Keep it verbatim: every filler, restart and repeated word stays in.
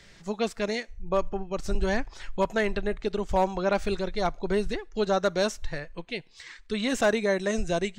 Focus करें person जो है वो अपना इंटरनेट के थ्रू फॉर्म वगैरह फिल करके आपको भेज दे, वो ज़्यादा बेस्ट है। ओके, तो ये सारी गाइडलाइंस जारी